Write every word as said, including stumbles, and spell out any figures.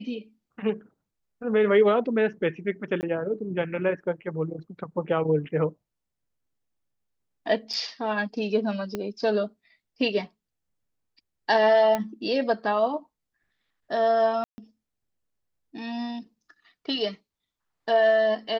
थी। तो मैं वही बोला, तुम मेरे स्पेसिफिक पे चले जा रहे हो, तुम जनरलाइज करके बोलो उसको सबको क्या बोलते हो। अच्छा ठीक है, समझ गई, चलो ठीक है। अ, ये बताओ। अ, उम, ठीक है।